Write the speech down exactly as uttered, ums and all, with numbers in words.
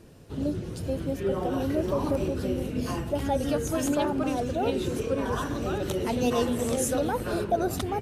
Через несколько минут уже будем проходить. Я просто порежешь, порежешь. А меня не буду снимать. Я буду снимать.